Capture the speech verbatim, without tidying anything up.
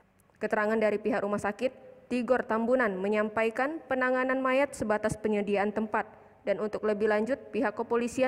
Keterangan dari pihak rumah sakit, Tigor Tambunan menyampaikan penanganan mayat sebatas penyediaan tempat dan untuk lebih lanjut pihak kepolisian